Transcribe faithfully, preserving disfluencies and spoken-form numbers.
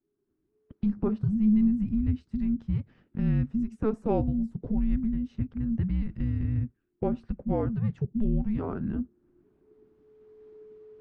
İlk başta zihninizi iyileştirin ki e, fiziksel sağlığınızı koruyabilin şeklinde bir e, başlık vardı ve çok doğru yani.